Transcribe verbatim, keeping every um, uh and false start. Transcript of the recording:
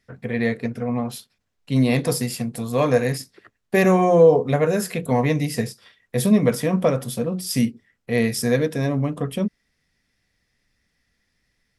creería que entre unos quinientos seiscientos dólares. Pero la verdad es que, como bien dices, ¿es una inversión para tu salud? Sí. Eh, ¿se debe tener un buen colchón?